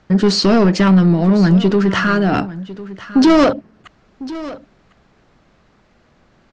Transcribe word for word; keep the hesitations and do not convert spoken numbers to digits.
就所有这样的毛绒玩具都是他的，你就你就。